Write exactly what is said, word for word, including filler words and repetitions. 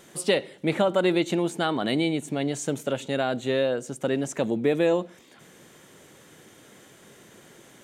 Prostě Michal tady většinou s náma není, nicméně jsem strašně rád, že se tady dneska objevil.